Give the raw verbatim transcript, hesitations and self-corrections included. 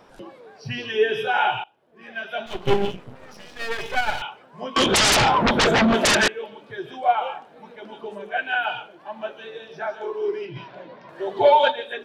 shi ne yasa ni na zan mutum, shi ne yasa mun muka san mutane yau muke zuwa muke muku magana a matsayin shagorori. To kowane